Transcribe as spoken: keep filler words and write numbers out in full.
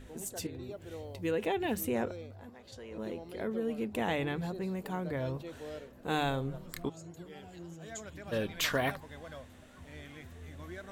is to to be like, oh no, see, I'm, I'm actually like a really good guy, and I'm helping the Congo. Um, the track